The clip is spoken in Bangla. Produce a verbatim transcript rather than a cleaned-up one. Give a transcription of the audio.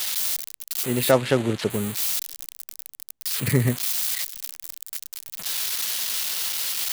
এই জিনিসটা অবশ্যই গুরুত্বপূর্ণ।